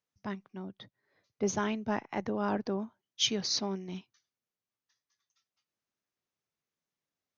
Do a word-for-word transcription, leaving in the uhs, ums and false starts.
banknote, designed by Edoardo Chiossone.